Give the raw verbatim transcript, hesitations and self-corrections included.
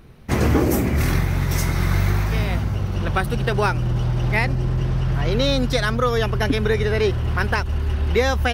Okay. Lepas tu kita buang, kan? Nah, ini Encik Amro yang pegang kamera kita tadi. Mantap. Dia